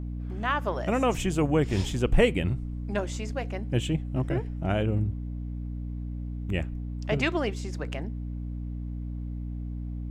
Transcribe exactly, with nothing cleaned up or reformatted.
novelist. I don't know if she's a Wiccan. She's a pagan. No, she's Wiccan. Is she? Okay. Mm-hmm. I don't... Yeah. I do believe she's Wiccan.